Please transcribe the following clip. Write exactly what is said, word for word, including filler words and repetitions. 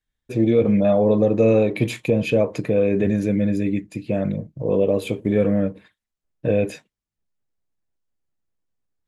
Biliyorum ya, oralarda küçükken şey yaptık, e, denize menize gittik yani. Oraları az çok biliyorum, evet. Evet.